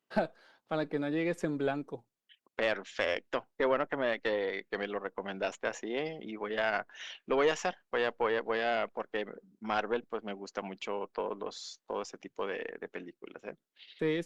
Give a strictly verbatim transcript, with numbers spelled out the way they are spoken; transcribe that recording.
para que no llegues en blanco. Perfecto. Qué bueno que me, que, que me lo recomendaste así, ¿eh? Y voy a, lo voy a hacer. Voy a, voy a, voy a, porque Marvel, pues me gusta mucho todos los, todo ese tipo de, de películas, ¿eh? Sí,